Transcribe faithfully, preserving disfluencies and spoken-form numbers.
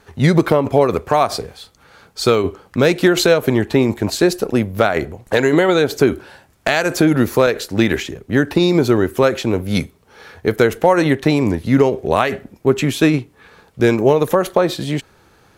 You become part of the process. So make yourself and your team consistently valuable. And remember this too, attitude reflects leadership. Your team is a reflection of you. If there's part of your team that you don't like what you see, then one of the first places you